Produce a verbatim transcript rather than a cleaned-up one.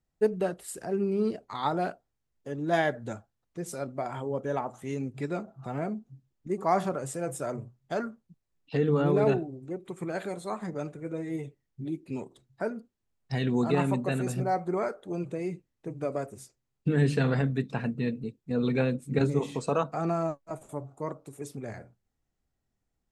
تبدأ تسألني على اللاعب ده، تسأل بقى هو بيلعب فين كده، تمام. ليك عشر أسئلة تسألهم. حلو. حلو قوي ده. ولو جبته في الآخر صح يبقى أنت كده إيه، ليك نقطة. حلو. حلو أنا جامد ده، هفكر انا في اسم بحب. لاعب دلوقتي وأنت إيه تبدأ بقى تسأل. ماشي، انا بحب التحديات دي. يلا جاهز جاهز ماشي. للخسارة. أنا فكرت في اسم لاعب.